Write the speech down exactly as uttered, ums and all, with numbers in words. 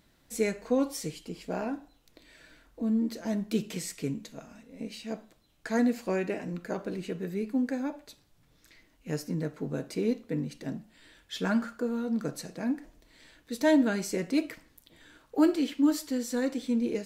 sehr kurzsichtig war und ein dickes Kind war. Ich habe keine Freude an körperlicher Bewegung gehabt. Erst in der Pubertät bin ich dann schlank geworden, Gott sei Dank. Bis dahin war ich sehr dick und ich musste, seit ich in die